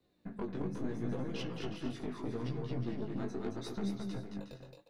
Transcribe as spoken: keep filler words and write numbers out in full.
Один з найвідоміших французьких художників дев'ятнадцятого століття.